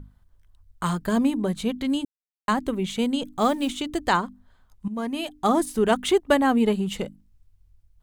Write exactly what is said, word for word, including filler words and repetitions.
આગામી બજેટની જાહેરાત વિશેની અનિશ્ચિતતા મને અસુરક્ષિત બનાવી રહી છે.